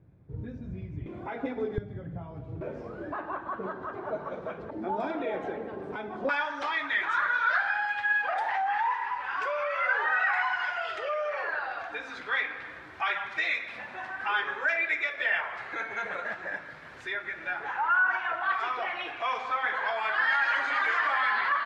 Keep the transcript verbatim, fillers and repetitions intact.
This is easy. I can't believe you have to go to college for this. I'm line dancing. I'm clown line dancing. This is great. I think I'm ready to get down. See, I'm getting down. Oh, yeah, watch it, Kenny. Oh, sorry. Oh, I forgot. There's a dude behind me.